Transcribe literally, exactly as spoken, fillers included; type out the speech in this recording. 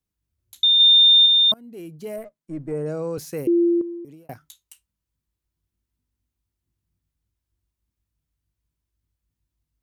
Monday jẹ́ ìbẹ̀rẹ̀ ọ̀sẹ̀ Nàìjíríà.